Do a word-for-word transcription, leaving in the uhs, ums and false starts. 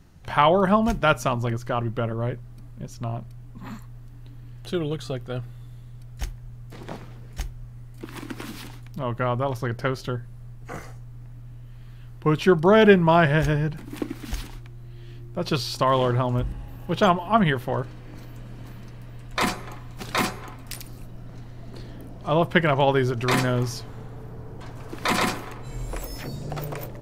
Power helmet? That sounds like it's got to be better, right? It's not. See what it looks like, though. Oh god, that looks like a toaster. Put your bread in my head. That's just a Star-Lord helmet, which I'm I'm here for. I love picking up all these Adrenos.